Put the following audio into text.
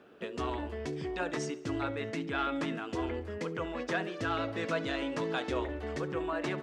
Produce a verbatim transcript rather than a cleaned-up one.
Dengo, dari situ ngabeti jamina ngong, oto mo chani da beba jaingo kajo, oto maria